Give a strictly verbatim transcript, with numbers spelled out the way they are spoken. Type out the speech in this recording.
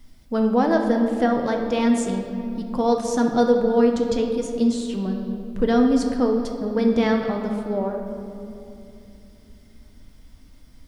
When one of them felt like dancing, he called some other boy to take his instrument, put on his coat, and went down on the floor.